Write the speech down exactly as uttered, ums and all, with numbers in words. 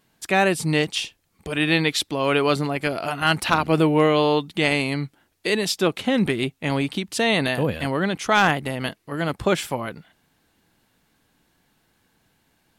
It's got its niche, but it didn't explode. It wasn't like a, an on top of the world game. And it still can be, and we keep saying that. Oh, yeah. And we're going to try, damn it. We're going to push for it.